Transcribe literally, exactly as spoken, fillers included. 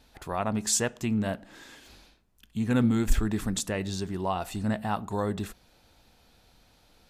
right? I'm accepting that you're going to move through different stages of your life. You're going to outgrow different